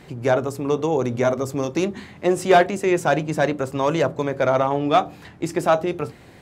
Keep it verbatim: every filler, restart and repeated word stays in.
ग्यारह दशमलव दो और ग्यारह दशमलव तीन। एनसीईआरटी से ये सारी की सारी प्रश्नावली आपको मैं करा रहा हूँगा। इसके साथ ही